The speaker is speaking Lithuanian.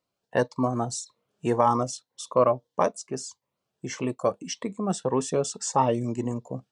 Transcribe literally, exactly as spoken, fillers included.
Etmonas Ivanas Skoropadskis išliko ištikimas Rusijos sąjungininku.